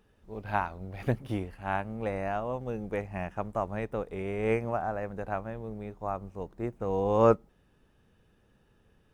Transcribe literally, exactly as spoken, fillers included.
กูถามมึงไปตั้งกี่ครั้งแล้วว่ามึงไปหาคำตอบให้ตัวเองว่าอะไรมันจะทำให้มึงมีความสุขที่สุด